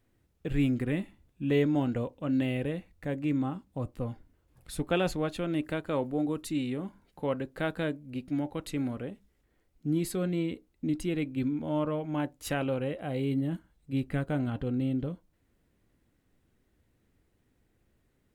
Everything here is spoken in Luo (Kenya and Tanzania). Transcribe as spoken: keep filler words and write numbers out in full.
ringre le mondo onere ka gima otho. Sukallus wacho ni kaka obwongo tiyo kod kaka gik moko timore nyiso ni nitiere gimoro machalore ahinya gi kaka ng'ato nindo